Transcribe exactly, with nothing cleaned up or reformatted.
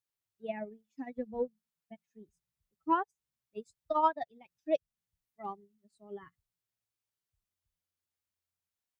their rechargeable batteries because they store the electric from the solar.